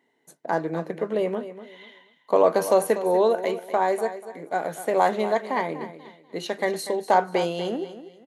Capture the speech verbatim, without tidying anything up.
Alho não tem problema. Coloca só a cebola, aí faz a a selagem da carne. Deixa a carne soltar bem,